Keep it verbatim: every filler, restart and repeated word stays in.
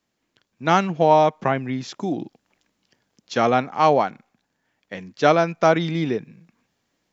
Nan Hua Primary School, Jalan Awan and Jalan Tari Lilin.